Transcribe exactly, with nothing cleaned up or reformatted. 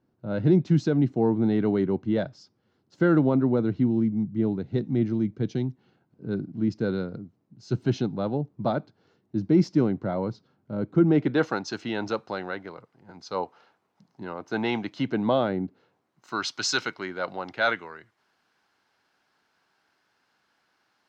uh, hitting two seventy-four with an eight oh eight O P S. It's fair to wonder whether he will even be able to hit major league pitching, uh, at least at a sufficient level, but his base stealing prowess uh, could make a difference if he ends up playing regularly. And so, you know, it's a name to keep in mind for specifically that one category.